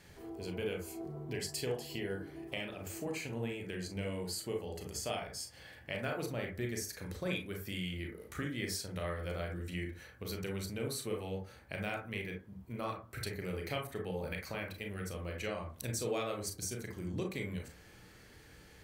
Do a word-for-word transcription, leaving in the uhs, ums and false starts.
There's a bit of, there's tilt here, and unfortunately there's no swivel to the sides. And that was my biggest complaint with the previous Sandara that I reviewed, was that there was no swivel, and that made it not particularly comfortable, and it clamped inwards on my jaw. And so while I was specifically looking